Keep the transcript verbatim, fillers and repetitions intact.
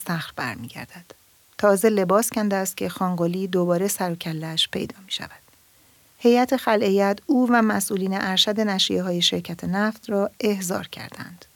صخر برمیگردد. تازه لباس کنده است که خانقلی دوباره سر و کله‌اش پیدا می شود. هیئت خلع ید او و مسئولین ارشد نشریه‌های شرکت نفت را احضار کردند.